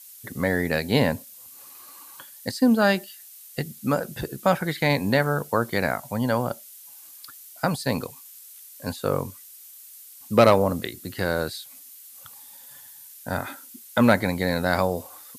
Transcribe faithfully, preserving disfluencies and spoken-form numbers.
married again. It seems like it motherfuckers can't never work it out. Well, you know what? I'm single, and so, but I want to be because uh, I'm not going to get into that whole